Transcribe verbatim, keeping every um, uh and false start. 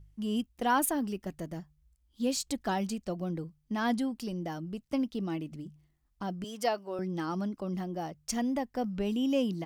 ಮಕ್ಳಿಗಿ ತ್ರಾಸಾಗ್ಲಿಕತ್ತದ. ಎಷ್ಟ್ ಕಾಳ್ಜಿ ತೊಗೊಂಡು ನಾಜೂಕ್ಲಿಂದ ಬಿತ್ತಣಕಿ ಮಾಡಿದ್ವಿ, ಆ ಬೀಜಾಗೊಳ್ ನಾವನ್ಕೊಂಡ್ಹಂಗ ಛಂದಕ್ಕ ಬೆಳೀಲೇ ಇಲ್ಲ.